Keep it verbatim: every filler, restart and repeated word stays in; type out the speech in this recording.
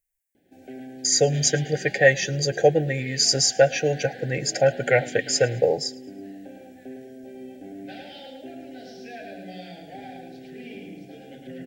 Some simplifications are commonly used as special Japanese typographic symbols.